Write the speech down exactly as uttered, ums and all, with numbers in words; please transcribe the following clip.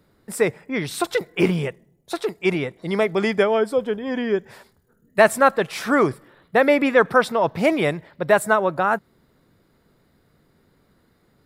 and say, you're such an idiot, such an idiot. And you might believe that, oh, I'm such an idiot. That's not the truth. That may be their personal opinion, but that's not what God